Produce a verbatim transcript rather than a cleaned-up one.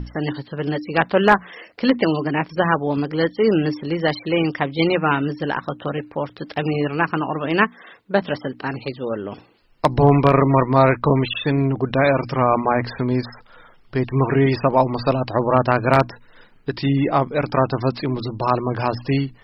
سنخت بالنسيقاتولا كلتهم وقنات ذهب ومجلسي مثل ليزا شلين كاب جنيفا مثل أخذتو ريبورت أميرنا خنا أربعين بتر سلطان حيزولو أبومبر مرمار كوميشن قداء إرترا مايك سميث بيت مغري سبع مسألة عبرات عقرات اتي أب إرترا تفتي مزبها المجهزتي